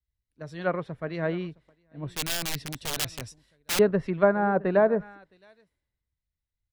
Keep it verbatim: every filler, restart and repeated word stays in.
La señora Rosa Farías ahí, emocionada, me dice muchas gracias. De Silvana Telares,